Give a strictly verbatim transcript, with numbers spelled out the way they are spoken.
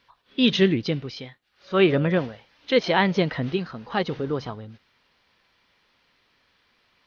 一直屡见不鲜，所以人们认为这起案件肯定很快就会落下帷幕。